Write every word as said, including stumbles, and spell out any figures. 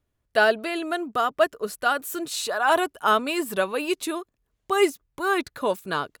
طٲلب علمن باپت استاد سنٛد شرارت آمیز رویہٕ چھ پٔزۍ پٲٹھۍ خوفناک۔